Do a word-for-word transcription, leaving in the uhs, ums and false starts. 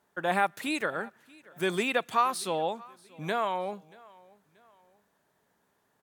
to have Peter, the lead apostle, know